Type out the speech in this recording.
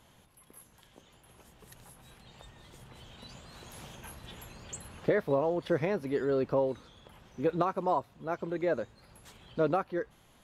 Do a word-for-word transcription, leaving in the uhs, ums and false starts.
Careful, I don't want your hands to get really cold. You gotta knock them off. Knock them together. No, knock your...